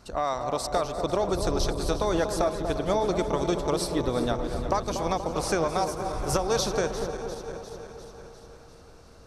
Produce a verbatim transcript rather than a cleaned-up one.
А розкажуть подробиці лише після того, як санепідеміологи проведуть розслідування. Також вона попросила нас залишити